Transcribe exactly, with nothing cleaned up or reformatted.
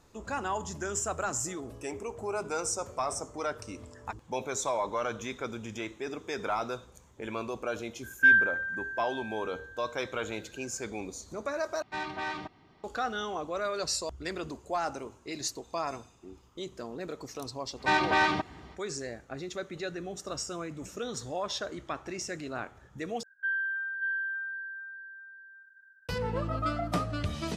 do canal de Dança Brasil. Quem procura dança passa por aqui. Bom pessoal, agora a dica do D J Pedro Pedrada. Ele mandou pra gente Fibra, do Paulo Moura. Toca aí pra gente, quinze segundos. Não, pera, pera. Tocar não, agora olha só. Lembra do quadro Eles Toparam? Então, lembra que o Franz Rocha tocou? Pois é, a gente vai pedir a demonstração aí do Franz Rocha e Patrícia Aguilar. Demonstra